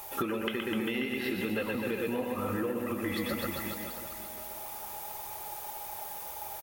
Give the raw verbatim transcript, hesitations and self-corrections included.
que l'oncle aimé se donna complètement à un long Augustin.